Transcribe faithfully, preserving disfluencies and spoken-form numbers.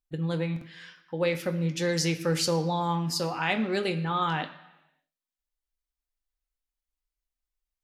been living away from New Jersey for so long, so I'm really not